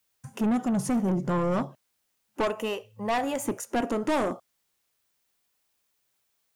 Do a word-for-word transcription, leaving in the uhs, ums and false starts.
que no conoces del todo, porque nadie es experto en todo.